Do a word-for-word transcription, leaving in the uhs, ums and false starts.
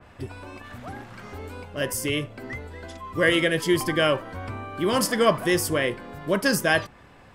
Let's see. Where are you gonna choose to go? He wants to go up this way. What does that...